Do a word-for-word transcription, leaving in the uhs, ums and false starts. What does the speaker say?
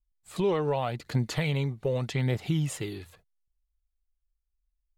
Fluoride containing bonding adhesive.